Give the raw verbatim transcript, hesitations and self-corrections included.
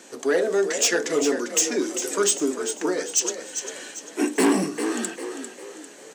The Brandenburg Concerto Number Two, the first movement is bridged.